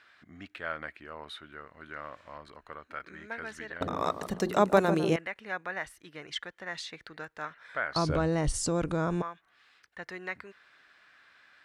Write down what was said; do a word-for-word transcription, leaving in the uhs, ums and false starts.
mi kell neki ahhoz, hogy, a, hogy a, az akaratát véghez vigye. A, tehát, hogy abban, ami érdekli, abban lesz igenis kötelességtudata, Persze. abban lesz szorgalma. Tehát, hogy nekünk